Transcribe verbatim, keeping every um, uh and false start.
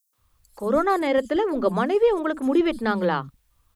Corona நேரத்துல உங்க மனைவி உங்களுக்கு முடி வெட்டினாங்களா?